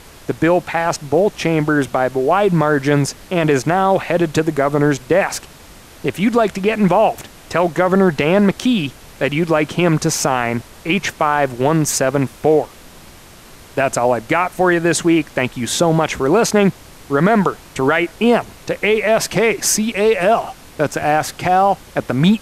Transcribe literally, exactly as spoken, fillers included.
The bill passed both chambers by wide margins and is now headed to the governor's desk. If you'd like to get involved, tell Governor Dan McKee that you'd like him to sign H five one seven four. That's all I've got for you this week. Thank you so much for listening. Remember to write in to A S K C A L, that's Ask Cal, at the meet